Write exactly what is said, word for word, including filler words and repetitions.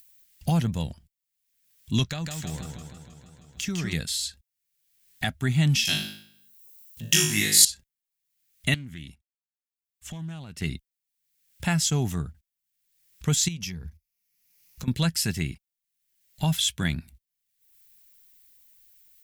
audible, look out for, curious, apprehension, dubious, envy, formality, pass over, procedure, complexity, offspring.